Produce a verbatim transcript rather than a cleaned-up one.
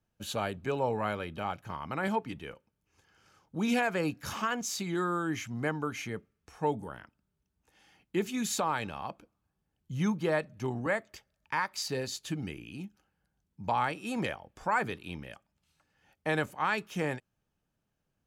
website, bill o'reilly dot com, and I hope you do. We have a concierge membership program. If you sign up, you get direct access to me by email, private email. And if I can